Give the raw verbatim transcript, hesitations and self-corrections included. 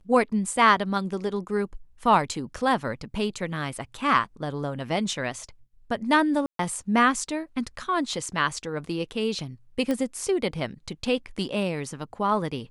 Wharton sat among the little group, far too clever to patronize a cat, let alone a venturist, but nonetheless master and conscious master of the occasion, because it suited him to take the airs of equality.